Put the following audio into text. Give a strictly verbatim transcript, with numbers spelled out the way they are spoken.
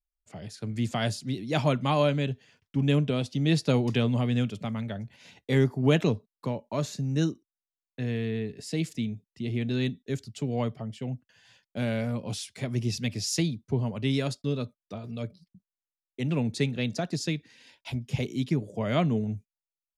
faktisk, som vi faktisk, vi, jeg holdt meget øje med det. Du nævnte også, de mister jo Odell, nu har vi nævnt det snart mange gange. Eric Weddle går også ned, øh, safetyen, de er hævet ned ind efter to år i pension, øh, og kan, man kan se på ham, og det er også noget, der, der nok ændrer nogle ting, rent taktisk set. Han kan ikke røre nogen